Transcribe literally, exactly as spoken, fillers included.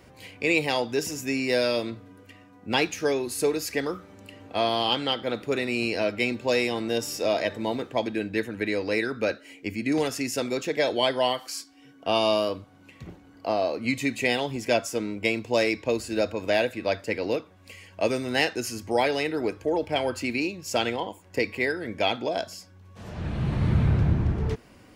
Anyhow, this is the um, Nitro Soda Skimmer. Uh, I'm not going to put any uh, gameplay on this uh, at the moment. Probably doing a different video later. But if you do want to see some, go check out Wyrock's uh, uh, YouTube channel. He's got some gameplay posted up of that if you'd like to take a look. Other than that, this is Brylander with Portal Power T V signing off. Take care and God bless.